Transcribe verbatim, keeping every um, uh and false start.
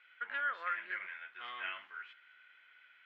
There, or you? In a downburst.